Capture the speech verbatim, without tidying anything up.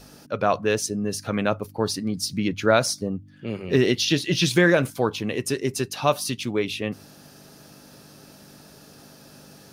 about this and this coming up. Of course, it needs to be addressed, and mm-hmm. it's just it's just very unfortunate. It's a it's a tough situation.